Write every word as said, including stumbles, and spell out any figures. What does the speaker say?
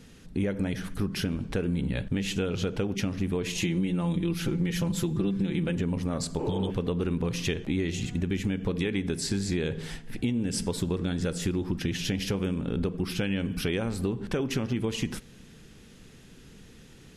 jak najkrótszym terminie. Myślę, że te uciążliwości miną już w miesiącu grudniu i będzie można spokojnie po dobrym boście jeździć. Gdybyśmy podjęli decyzję w inny sposób organizacji ruchu, czyli z częściowym dopuszczeniem przejazdu, te uciążliwości